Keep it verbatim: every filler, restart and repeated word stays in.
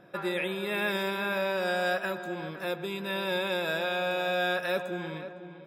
أدعياءكم أبناءكم